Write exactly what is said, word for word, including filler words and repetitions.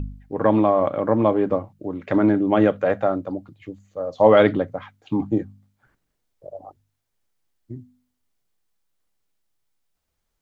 والرمله الرمله بيضاء، وكمان الميه بتاعتها انت ممكن تشوف صوابع رجلك تحت الميه.